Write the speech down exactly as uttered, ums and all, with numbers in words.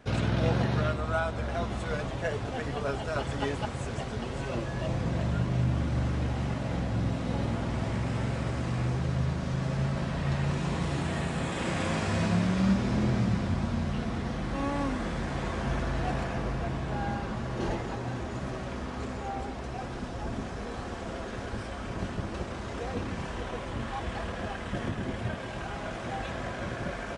Walking around around it helps to educate the people as to how to use the system as well.